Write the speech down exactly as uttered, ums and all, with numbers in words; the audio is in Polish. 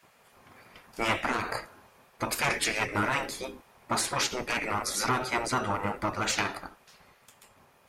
Nie tak, potwierdził jednoręki, posłusznie biegnąc wzrokiem za dłonią Podlasiaka.